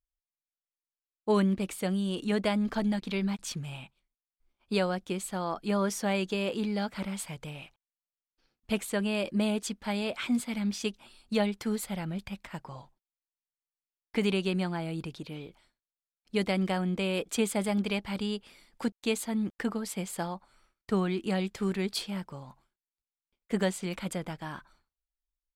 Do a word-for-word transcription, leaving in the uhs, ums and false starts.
온 백성이 요단 건너기를 마치매 여호와께서 여호수아에게 일러 가라사대 백성의 매 지파에 한 사람씩 열두 사람을 택하고 그들에게 명하여 이르기를 요단 가운데 제사장들의 발이 굳게 선 그곳에서 돌 열두를 취하고 그것을 가져다가